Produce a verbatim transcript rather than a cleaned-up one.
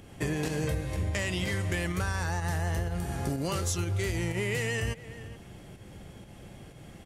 and you've been mine once again.